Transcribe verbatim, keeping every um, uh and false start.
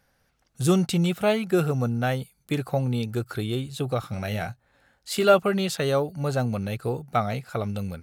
जुनथिनिफ्राय गोहो मोन्नाय बिरखंनि गोख्रैयै जौगाखांनाया सिलाफोरनि सायाव मोजां मोन्नायखौ बाङाइ खालामदोंमोन।